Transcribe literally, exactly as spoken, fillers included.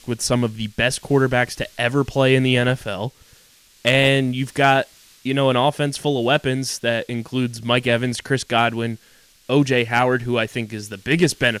with some of the best quarterbacks to ever play in the N F L. And you've got, you know, an offense full of weapons that includes Mike Evans, Chris Godwin, O J Howard, who I think is the biggest beneficiary